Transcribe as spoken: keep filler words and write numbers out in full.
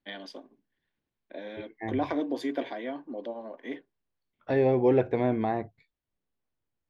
يعني مثلا آه كلها تمام. حاجات بسيطة الحقيقة. موضوع إيه؟ ايوه بقول لك تمام معاك.